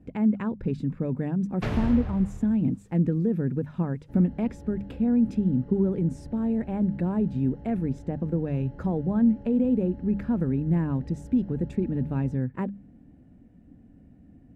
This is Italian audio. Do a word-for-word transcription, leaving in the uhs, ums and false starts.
and outpatient programs are founded on science and delivered with heart from an expert, caring team who will inspire and guide you every step of the way. Call one eight eight eight recovery now to speak with a treatment advisor at